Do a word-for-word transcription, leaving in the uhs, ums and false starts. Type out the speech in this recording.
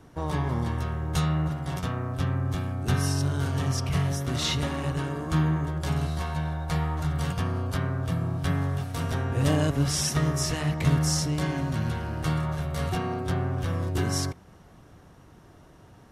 The sun has cast the shadows ever since I could see.